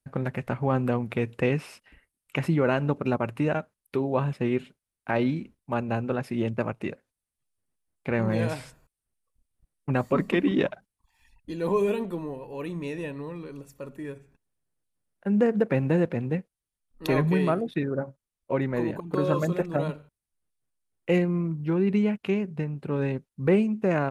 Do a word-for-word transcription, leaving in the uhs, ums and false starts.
con la que estás jugando, aunque estés casi llorando por la partida, tú vas a seguir ahí mandando la siguiente partida. Créeme, Ya. es una porquería. Y luego duran como hora y media, ¿no? La- Las partidas. De- depende, depende. Si Ah, eres ok. muy malo, sí dura hora y ¿Cómo media. Pero cuánto usualmente suelen están, durar? em, yo diría que dentro de veinte a